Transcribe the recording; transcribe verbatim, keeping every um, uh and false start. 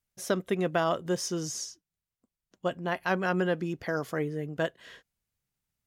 something about this is what ni- I'm, I'm going to be paraphrasing, but